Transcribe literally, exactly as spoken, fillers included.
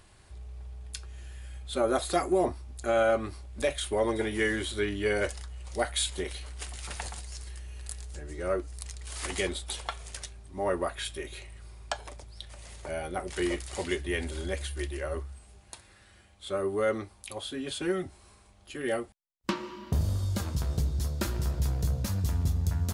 So that's that one. Um, next one I'm going to use the uh, wax stick. There we go, against my wax stick, and that will be probably at the end of the next video. So um, I'll see you soon. Cheerio.